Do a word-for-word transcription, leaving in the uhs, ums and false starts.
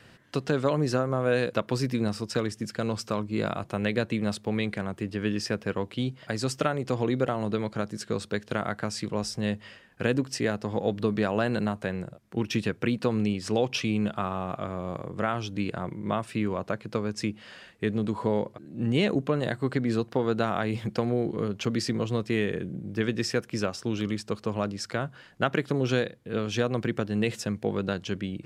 Toto je veľmi zaujímavé, tá pozitívna socialistická nostalgia a tá negatívna spomienka na tie deväťdesiate roky. Aj zo strany toho liberálno-demokratického spektra akási vlastne redukcia toho obdobia len na ten určite prítomný zločin a vraždy a mafiu a takéto veci jednoducho nie úplne ako keby zodpovedá aj tomu, čo by si možno tie deväťdesiatky zaslúžili z tohto hľadiska. Napriek tomu, že v žiadnom prípade nechcem povedať, že by